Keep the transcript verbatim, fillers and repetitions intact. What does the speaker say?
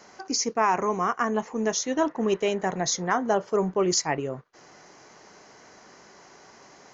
Participà a Roma en la fundació del Comitè Internacional del Front Polisario.